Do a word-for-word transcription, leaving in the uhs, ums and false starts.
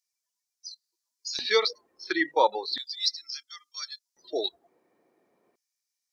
The first three bubbles you twist in the bird body fall.